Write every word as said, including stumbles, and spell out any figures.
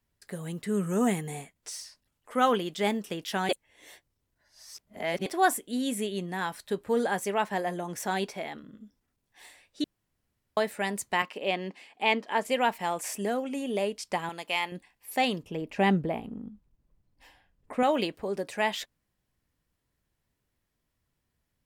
It's going to ruin it. Crowley gently chimed. It was easy enough to pull Aziraphale alongside him. He put his boyfriends back in, and Aziraphale slowly laid down again, faintly trembling. Crowley pulled the trash